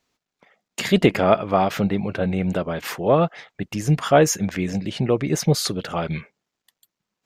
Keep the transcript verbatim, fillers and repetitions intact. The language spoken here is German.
Kritiker warfen dem Unternehmen dabei vor, mit diesem Preis im Wesentlichen Lobbyismus zu betreiben.